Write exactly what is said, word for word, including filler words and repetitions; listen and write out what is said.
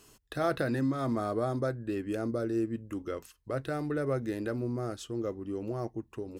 Taata ne maama abambadde ebyambalo ebiddugavu batambula bagenda mu maaso nga buli omu akutte omukono